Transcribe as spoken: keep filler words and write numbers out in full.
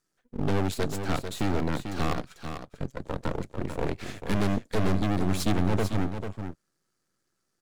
notice that's top two and not top top. I thought that was pretty funny. And then and then he would receive another hundred